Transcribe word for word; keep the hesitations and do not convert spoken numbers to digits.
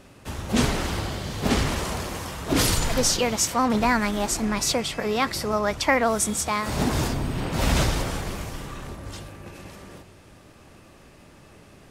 This year to slow me down, I guess, in my search for the actual like, turtles and stuff.